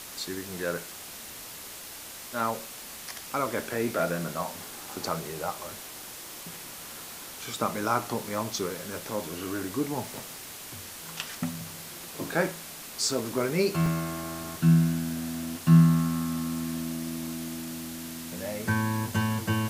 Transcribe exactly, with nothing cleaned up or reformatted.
See if we can get it. Now, I don't get paid by them or not for telling you that one. Just that my lad put me onto it and I thought it was a really good one. Okay, so we've got an E, an A,